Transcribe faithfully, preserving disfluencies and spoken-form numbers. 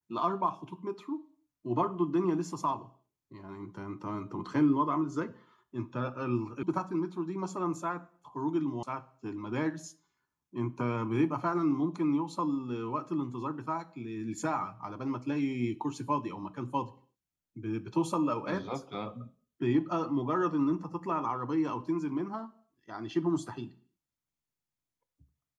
لاربع خطوط مترو، وبرده الدنيا لسه صعبه. يعني انت انت انت متخيل الوضع عامل ازاي؟ انت بتاعه المترو دي مثلا ساعه خروج المو... ساعه المدارس انت بيبقى فعلا ممكن يوصل وقت الانتظار بتاعك لساعه على بال ما تلاقي كرسي فاضي او مكان فاضي. بتوصل لاوقات بيبقى مجرد ان انت تطلع العربيه او تنزل منها يعني شبه مستحيل.